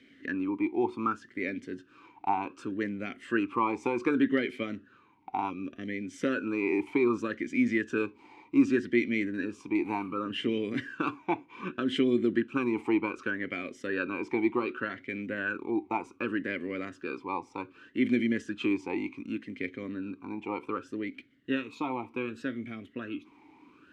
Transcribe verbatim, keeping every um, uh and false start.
and you will be automatically entered uh, to win that free prize. So it's going to be great fun. Um, I mean, certainly it feels like it's easier to easier to beat me than it is to beat them, but I'm sure I'm sure there'll be plenty of free bets going about. So yeah, no, it's going to be great crack, and uh, all, that's every day of Royalaska as well. So even if you miss the Tuesday, you can you can kick on and, and enjoy it for the rest of the week. Yeah, it's so worth doing. Seven pounds play.